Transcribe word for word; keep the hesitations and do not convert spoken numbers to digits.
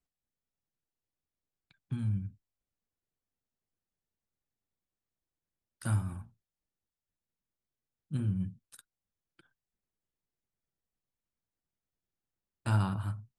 Ừ. Ờ. Ừ. Ờ.